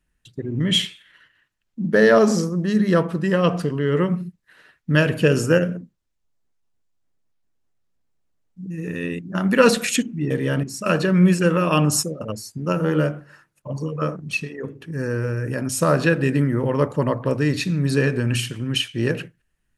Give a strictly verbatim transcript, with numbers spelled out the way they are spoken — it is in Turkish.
Girilmiş. Beyaz bir yapı diye hatırlıyorum. Merkezde. Ee, Yani biraz küçük bir yer, yani sadece müze ve anısı var aslında, öyle fazla da bir şey yok. Ee, yani sadece dediğim gibi orada konakladığı için müzeye dönüştürülmüş bir yer.